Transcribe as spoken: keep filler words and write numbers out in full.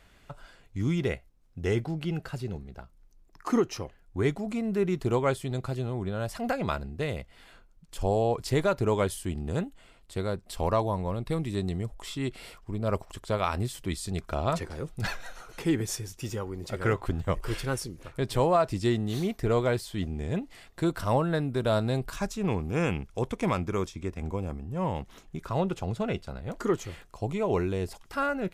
유일의 내국인 카지노입니다. 그렇죠. 외국인들이 들어갈 수 있는 카지노는 우리나라에 상당히 많은데 저 제가 들어갈 수 있는 제가 저라고 한 거는 태훈 디제이님이 혹시 우리나라 국적자가 아닐 수도 있으니까. 제가요? 케이비에스에서 디제이하고 있는 제가. 아, 그렇군요. 네, 그렇진 않습니다. 저와 디제이님이 들어갈 수 있는 그 강원랜드라는 카지노는 어떻게 만들어지게 된 거냐면요. 이 강원도 정선에 있잖아요. 그렇죠. 거기가 원래 석탄을